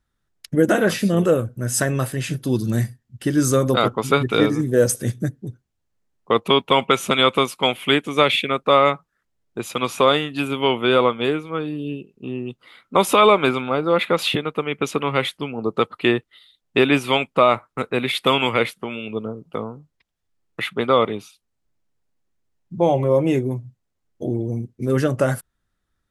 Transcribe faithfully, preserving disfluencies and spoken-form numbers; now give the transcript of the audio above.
Na verdade, a China Assim. anda, né, saindo na frente em tudo, né? O que eles andam Ah, para com que eles certeza. investem. Enquanto estão pensando em outros conflitos, a China tá pensando só em desenvolver ela mesma e, e não só ela mesma, mas eu acho que a China também pensa no resto do mundo, até porque eles vão estar, eles estão no resto do mundo, né? Então, acho bem da hora isso. Bom, meu amigo, o meu jantar